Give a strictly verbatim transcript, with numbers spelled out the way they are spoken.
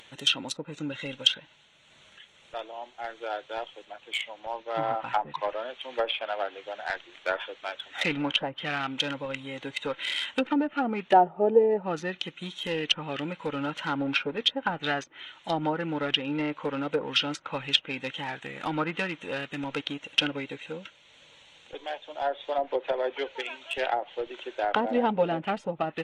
خدمت شما، صبحتون بخیر باشه. سلام، عرض ادب خدمت شما و همکارانتون و شنوندگان عزیز در خدمتتون. خیلی متشکرم جناب آقای دکتر. لطفاً بفرمایید در حال حاضر که پیک چهارم کرونا تموم شده چقدر از آمار مراجعین کرونا به اورژانس کاهش پیدا کرده؟ آماری دارید به ما بگید جناب آقای دکتر؟ خدمتتون عرض کنم با توجه به این که افرادی که در قدری هم بلندتر صحبت